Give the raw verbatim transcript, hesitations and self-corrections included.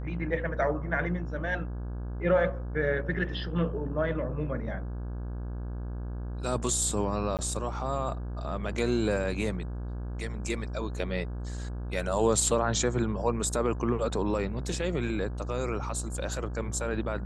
المفيد اللي احنا متعودين عليه من زمان. ايه رايك في فكره الشغل الاونلاين عموما يعني؟ لا بص، هو أنا الصراحة مجال جامد جامد جامد قوي كمان. يعني هو الصراحة أنا شايف الم- هو المستقبل كله دلوقتي أونلاين، وأنت شايف التغير اللي حصل في آخر كام سنة دي بعد